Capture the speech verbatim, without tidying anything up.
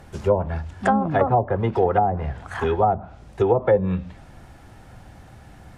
สุดยอดนะใครเข้าแกรมมี่โกลด์ได้เนี่ยถือว่าถือว่าเป็น